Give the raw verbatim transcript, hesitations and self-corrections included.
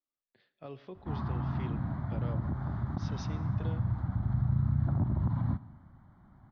El focus del film, però, se centra